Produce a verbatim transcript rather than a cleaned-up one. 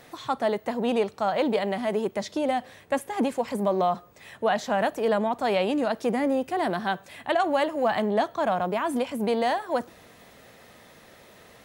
صحة للتهويل القائل بأن هذه التشكيلة تستهدف حزب الله، وأشارت إلى معطيين يؤكدان كلامها. الأول هو أن لا قرار بعزل حزب الله